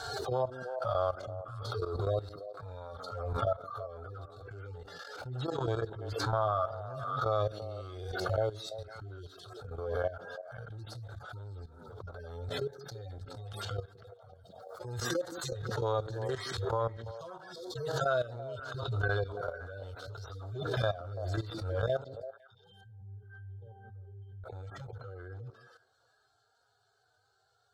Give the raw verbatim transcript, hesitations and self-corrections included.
то говорить как делаю это весьма мягко и стараюсь, собственно говоря, инфекция по определяющей форме. Это не что-то далекое, не что-то забытое, здесь ряд.